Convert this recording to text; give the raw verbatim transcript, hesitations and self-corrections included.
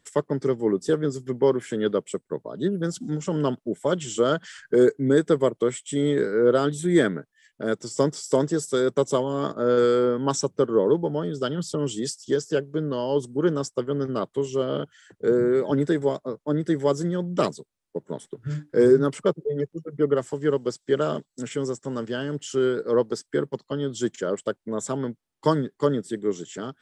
trwa kontrrewolucja, więc wyborów się nie da przeprowadzić, więc muszą nam ufać, że my te wartości realizujemy. To stąd, stąd jest ta cała masa terroru, bo moim zdaniem Sążist jest jakby no z góry nastawiony na to, że oni tej, wła- oni tej władzy nie oddadzą po prostu. Na przykład niektórzy biografowie Robespiera się zastanawiają, czy Robespierre pod koniec życia, już tak na samym koniec jego życia,